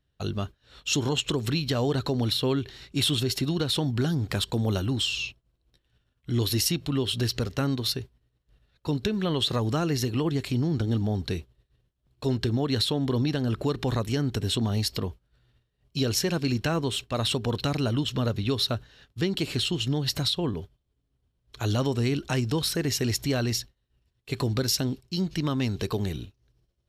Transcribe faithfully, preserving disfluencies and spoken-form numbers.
alma. Su rostro brilla ahora como el sol y sus vestiduras son blancas como la luz. Los discípulos, despertándose, contemplan los raudales de gloria que inundan el monte. Con temor y asombro miran el cuerpo radiante de su Maestro, y al ser habilitados para soportar la luz maravillosa, ven que Jesús no está solo. Al lado de él hay dos seres celestiales que conversan íntimamente con él.